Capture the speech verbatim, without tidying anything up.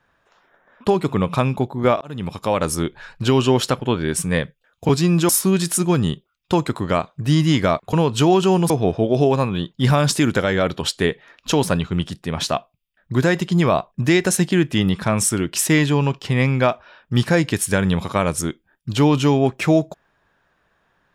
当局の勧告があるにもかかわらず上場したことでですね、個人上数日後に当局が ディーディー がこの上場の双方保護法などに違反している疑いがあるとして調査に踏み切っていました。具体的にはデータセキュリティに関する規制上の懸念が未解決であるにもかかわらず上場を強行